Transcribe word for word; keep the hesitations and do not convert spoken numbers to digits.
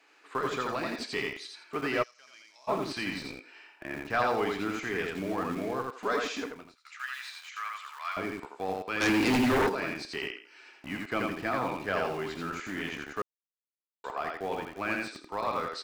fresher landscapes for the upcoming autumn season. And Callaway's Nursery has more and more fresh shipments of trees and shrubs arriving for fall planting in your landscape. You've come to count on Callaway's Nursery as your trust for high-quality plants and products